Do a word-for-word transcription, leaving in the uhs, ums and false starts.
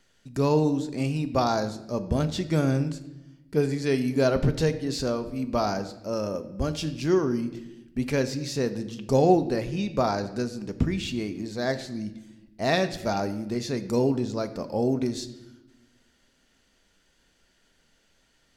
He goes and he buys a bunch of guns because he said you got to protect yourself. He buys a bunch of jewelry because he said the gold that he buys doesn't depreciate. It actually adds value. They say gold is like the oldest